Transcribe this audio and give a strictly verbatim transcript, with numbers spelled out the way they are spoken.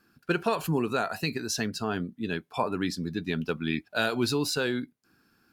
But apart from all of that, I think at the same time, you know, part of the reason we did the M W uh, was also